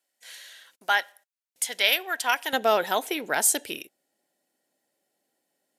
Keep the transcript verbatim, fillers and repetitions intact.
But today we're talking about healthy recipes.